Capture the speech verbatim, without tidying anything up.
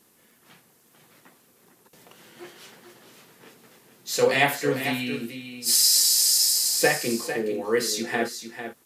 So after, so after the, the second chorus, you have you have